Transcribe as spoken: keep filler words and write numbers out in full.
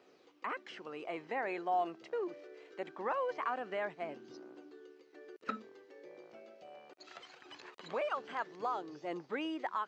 Actually, a very long tooth that grows out of their heads. Whales have lungs and breathe oxygen.